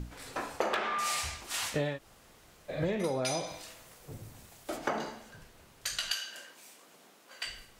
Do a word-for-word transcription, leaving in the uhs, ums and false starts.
and mandrel out.